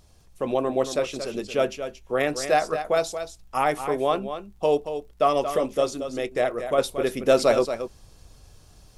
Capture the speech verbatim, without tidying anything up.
from one or more sessions and the judge grants that request, I, for one, hope Donald Trump doesn't make that request. But if he does, I hope